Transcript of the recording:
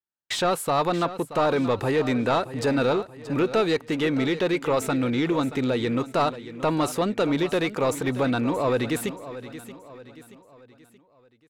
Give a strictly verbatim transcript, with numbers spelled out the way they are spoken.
ಸಾವನ್ನಪ್ಪುತ್ತಾರೆಂಬ ಭಯದಿಂದ ಜನರಲ್ ಮೃತ ವ್ಯಕ್ತಿಗೆ ಮಿಲಿಟರಿ ಕ್ರಾಸ್ ಅನ್ನು ನೀಡುವಂತಿಲ್ಲ ಎನ್ನುತ್ತಾ ತಮ್ಮ ಸ್ವಂತ ಮಿಲಿಟರಿ ಕ್ರಾಸ್ ರಿಬ್ಬನ್ ಅನ್ನು ಅವರಿಗೆ ಸಿಕ್